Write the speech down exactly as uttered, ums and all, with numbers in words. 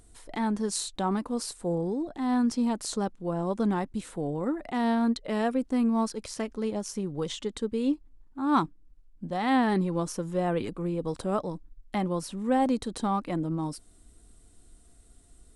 and his stomach was full, and he had slept well the night before, and everything was exactly as he wished it to be, ah, then he was a very agreeable turtle, and was ready to talk in the most